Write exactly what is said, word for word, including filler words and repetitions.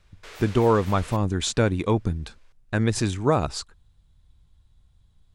The door of my father's study opened, and Missus Rusk,